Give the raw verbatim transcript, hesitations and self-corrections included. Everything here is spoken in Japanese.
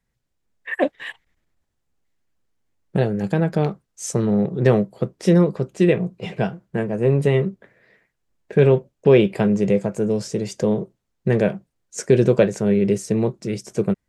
まあでもなかなか、その、でもこっちの、こっちでもっていうか、なんか全然プロっぽい感じで活動してる人、なんかスクールとかでそういうレッスン持ってる人とか